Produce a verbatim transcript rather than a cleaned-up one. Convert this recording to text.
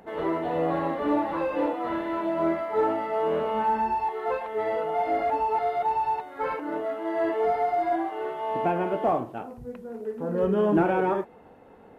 Parliamo tonta. No, no, no. No, no, no.